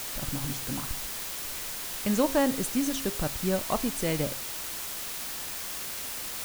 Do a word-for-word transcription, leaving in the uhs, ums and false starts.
Das noch nicht gemacht. Insofern ist dieses Stück Papier offiziell der